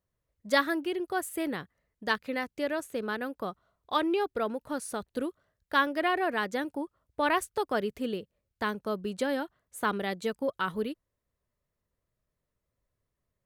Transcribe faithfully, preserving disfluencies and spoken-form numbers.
ଜାହାଙ୍ଗୀର୍‌ଙ୍କ ସେନା ଦାକ୍ଷିଣାତ୍ୟର ସେମାନଙ୍କ ଅନ୍ୟ ପ୍ରମୁଖ ଶତ୍ରୁ କାଙ୍ଗ୍‌ରାର ରାଜାଙ୍କୁ ପରାସ୍ତ କରିଥିଲେ, ତାଙ୍କ ବିଜୟ ସାମ୍ରାଜ୍ୟକୁ ଆହୁରି